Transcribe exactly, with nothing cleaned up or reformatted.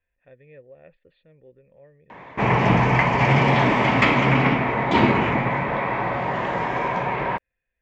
having at last assembled an army of